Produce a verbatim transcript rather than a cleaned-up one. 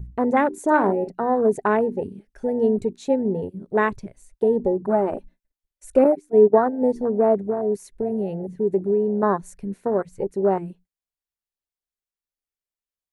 And outside all is ivy, clinging to chimney, lattice, gable grey. Scarcely one little red rose springing through the green moss can force its way.